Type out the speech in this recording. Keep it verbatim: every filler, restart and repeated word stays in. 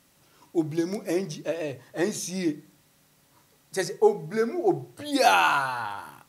Oblemu enji eh ensie. C'est oblemu obia.